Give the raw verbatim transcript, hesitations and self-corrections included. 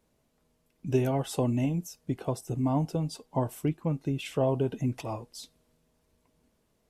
They are so named because the mountains are frequently shrouded in clouds.